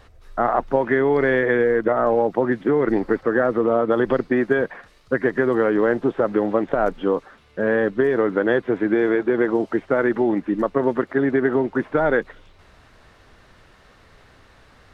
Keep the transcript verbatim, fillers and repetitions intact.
a, a poche ore eh, da, o a pochi giorni in questo caso da, dalle partite, perché credo che la Juventus abbia un vantaggio. È vero, il Venezia si deve, deve conquistare i punti, ma proprio perché li deve conquistare